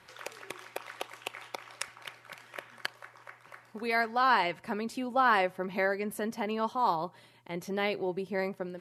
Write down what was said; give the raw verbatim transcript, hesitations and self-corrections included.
We are live, coming to you live from Harrigan Centennial Hall, and tonight we'll be hearing from the